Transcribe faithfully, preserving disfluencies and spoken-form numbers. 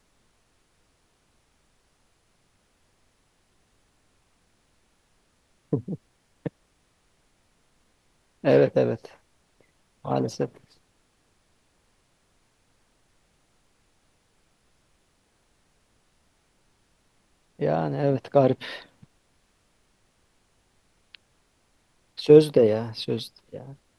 Evet, evet. Maalesef. Yani evet, garip. Söz de ya. Söz de ya.